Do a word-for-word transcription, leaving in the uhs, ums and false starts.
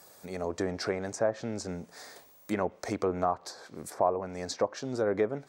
you know, doing training sessions and, you know, people not following the instructions that are given.